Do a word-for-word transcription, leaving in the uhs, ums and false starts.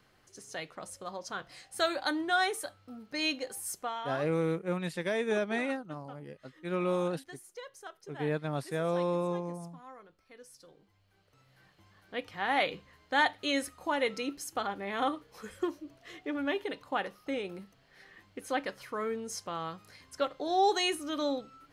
to stay cross for the whole time. So a nice big spa. ¿Es un isekai de la media? No, oye, al tiro lo... The steps up to that. Ya es demasiado... This is like, it's like a spa on a pedestal. Okay, that is quite a deep spa now. We're making it quite a thing. It's like a throne spa. It's got all these little